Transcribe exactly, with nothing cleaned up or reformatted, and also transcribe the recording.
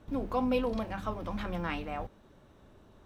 หนูก็ไม่รู้เหมือนกันค่ะหนูต้องทำยังไงแล้ว